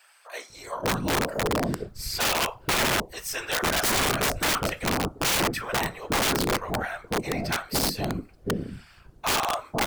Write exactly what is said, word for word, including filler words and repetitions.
a year or longer. So it's in their best interest not to go to an annual pass program anytime soon. Um,